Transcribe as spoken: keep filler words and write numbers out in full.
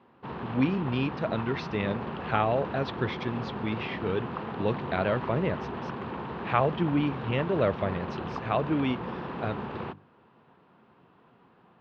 We need to understand how, as Christians, we should look at our finances. How do we handle our finances? How do we um,